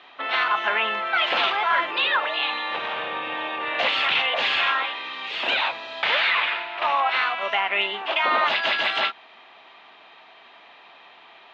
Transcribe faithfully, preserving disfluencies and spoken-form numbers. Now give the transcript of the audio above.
Offering. My delivered new Annie. Oh, battery.